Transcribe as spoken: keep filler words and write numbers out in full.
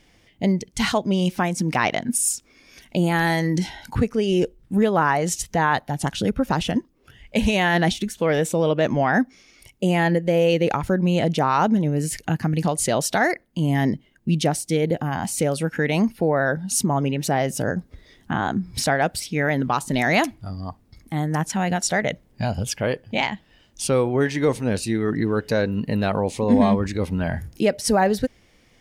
and to help me find some guidance. And quickly realized that that's actually a profession and I should explore this a little bit more. And they they offered me a job, and it was a company called Sales Start. And we just did uh, sales recruiting for small, medium sized or um, startups here in the Boston area. Uh-huh. And that's how I got started. Yeah, that's great. Yeah. So where'd you go from there? So you were, you worked in, in that role for a little mm-hmm. while. Where'd you go from there? Yep. So I was with